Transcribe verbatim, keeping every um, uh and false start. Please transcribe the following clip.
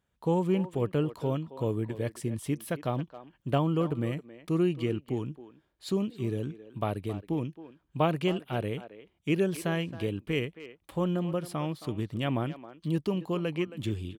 CoWIN portal ᱠᱷᱚᱱ Covid vaccine ᱥᱤᱫ ᱥᱟᱠᱟᱢ ᱰᱟᱣᱩᱱᱞᱳᱰ ᱢᱮ ᱛᱩᱨᱩᱭᱜᱮᱞ ᱯᱩᱱ ,ᱥᱩᱱ ᱤᱨᱟᱹᱞ ,ᱵᱟᱨᱜᱮᱞ ᱯᱩᱱ ,ᱵᱟᱨᱜᱮᱞ ᱟᱨᱮ ,ᱤᱨᱟᱹᱞᱥᱟᱭ ᱜᱮᱞ ᱯᱮ ᱯᱷᱚᱱ ᱱᱚᱢᱵᱚᱨ ᱥᱟᱣ ᱥᱩᱵᱤᱫᱷ ᱧᱟᱢᱟᱱ ᱧᱩᱛᱩᱢ ᱠᱚ ᱞᱟᱹᱜᱤᱫ ᱡᱩᱦᱤ ᱾